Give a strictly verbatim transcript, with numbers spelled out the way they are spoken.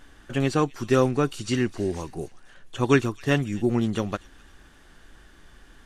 과정에서 부대원과 기지를 보호하고 적을 격퇴한 유공을 인정받